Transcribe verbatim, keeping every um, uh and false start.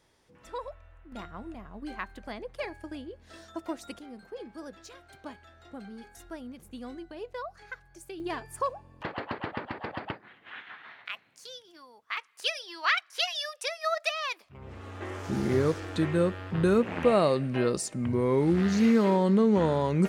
Oh, now, now, we have to plan it carefully. Of course, the king and queen will object, but when we explain it's the only way, they'll have to say yes. Oh. I kill you, I kill you, I kill you till you're dead. Yep-de-dup-dup, I'll just mosey on along